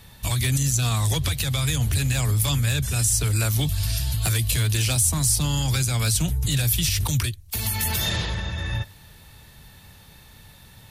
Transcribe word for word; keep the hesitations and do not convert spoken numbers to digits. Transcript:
organise un repas cabaret en plein air le vingt mai, place Lavaux, avec déjà cinq cents réservations. Il affiche complet.